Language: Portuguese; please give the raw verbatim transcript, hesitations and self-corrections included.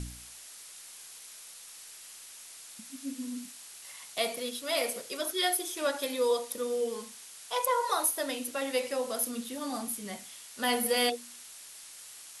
É triste mesmo. E você já assistiu aquele outro. Esse é romance também. Você pode ver que eu gosto muito de romance, né? Mas é